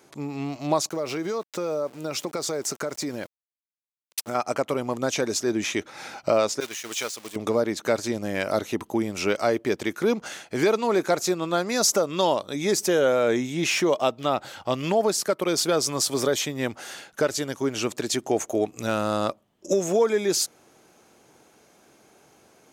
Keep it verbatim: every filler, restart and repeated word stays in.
«Москва живет». Что касается картины, о которой мы в начале следующих, следующего часа будем говорить, картины Архипа Куинджи «Ай Петри Крым». Вернули картину на место, но есть еще одна новость, которая связана с возвращением картины Куинджи в Третьяковку. Уволили